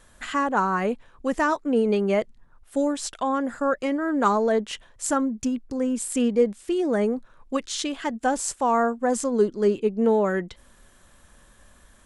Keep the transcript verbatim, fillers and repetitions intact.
Had I, without meaning it, forced on her inner knowledge some deeply seated feeling which she had thus far resolutely ignored?